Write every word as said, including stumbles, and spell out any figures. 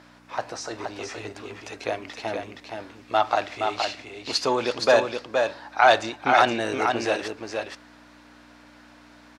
حتى الصيدلية فيها متكامل كامل كامل ما قال في أي مستوى الإقبال عادي مع مزالف